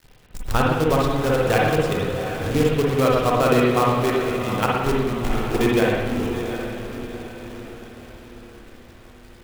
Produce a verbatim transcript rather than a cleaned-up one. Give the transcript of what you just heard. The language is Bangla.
স্থানীয় বাসিন্দারা জানিয়েছেন, বৃহস্পতিবার সকালে পাম্পের একটি নাট্য পড়ে যায়।